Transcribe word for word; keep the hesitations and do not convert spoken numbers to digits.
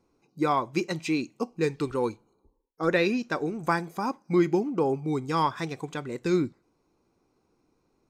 do vê en giê up lên tuần rồi. Ở đấy ta uống vang Pháp mười bốn độ mùa nho hai không không bốn.